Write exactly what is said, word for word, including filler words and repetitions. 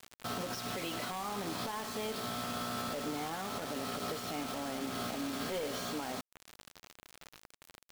Looks pretty calm and placid, but now we're going to put the sample in, and this, my